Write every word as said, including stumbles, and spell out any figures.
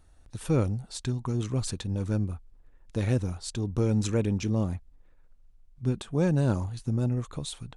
The fern still grows russet in November, the heather still burns red in July. But where now is the manor of Cosford?